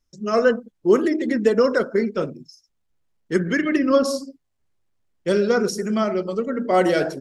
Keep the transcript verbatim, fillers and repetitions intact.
knowledge. Only thing is they don't have faith on this. Everybody knows. Ellaru cinema lo modalukondu paadiyachu.